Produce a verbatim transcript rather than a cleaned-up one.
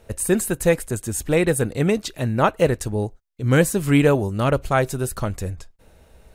that since the text is displayed as an image and not editable, Immersive Reader will not apply to this content.